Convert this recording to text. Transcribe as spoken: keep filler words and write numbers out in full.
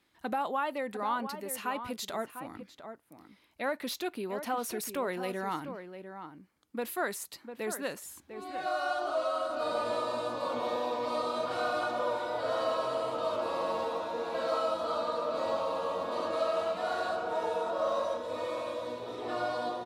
about why they're drawn why to this high-pitched art, art form. Erica Stuckey will Erica tell us her story, later, her story on. later on. But first, but there's, first this. there's this.